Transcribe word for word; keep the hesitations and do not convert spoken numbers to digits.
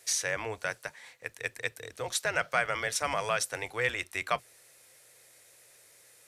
ja muuta, että et, et, et, et onko tänä päivänä meillä samanlaista niin kuin eliittiä?